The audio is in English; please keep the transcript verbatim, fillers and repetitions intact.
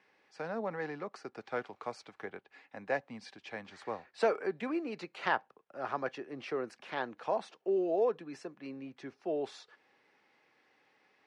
So no one really looks at the total cost of credit, and that needs to change as well. So uh, do we need to cap uh, how much insurance can cost, or do we simply need to force